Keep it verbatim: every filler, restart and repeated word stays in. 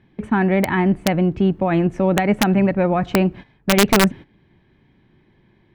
six hundred seventy points. So that is something that we're watching very closely.